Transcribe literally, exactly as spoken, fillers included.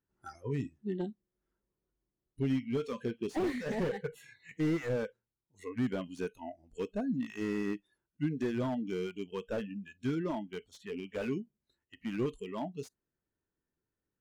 Ah oui. Voilà. Polyglotte en quelque sorte. Et euh, aujourd'hui, ben, vous êtes en, en Bretagne, et une des langues de Bretagne, une des deux langues, parce qu'il y a le gallo, et puis l'autre langue,